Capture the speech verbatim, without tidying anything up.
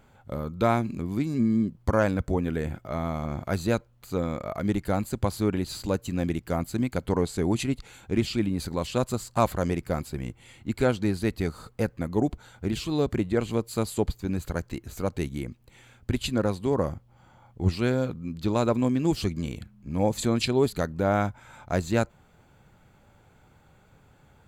Да, вы правильно поняли. Азиат, американцы поссорились с латиноамериканцами, которые, в свою очередь, решили не соглашаться с афроамериканцами. И каждая из этих этногрупп решила придерживаться собственной стратегии. Причина раздора уже дела давно минувших дней. Но все началось, когда азиат